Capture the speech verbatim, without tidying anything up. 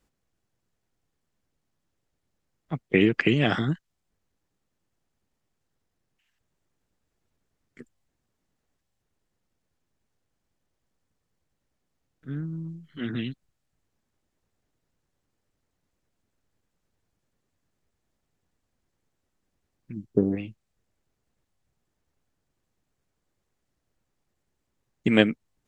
Ok, ok, ajá. Mm, ujú. Ok. Y me,